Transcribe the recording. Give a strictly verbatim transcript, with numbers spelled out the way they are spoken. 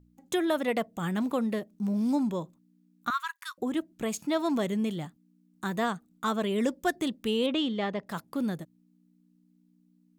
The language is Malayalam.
മറ്റുള്ളവരുടെ പണം കൊണ്ട് മുങ്ങുമ്പോ അവർക്ക് ഒരു പ്രശ്നവും വരുന്നില്ല. അതാ അവർ എളുപ്പത്തിൽ പേടിയില്ലാതെ കക്കുന്നത്.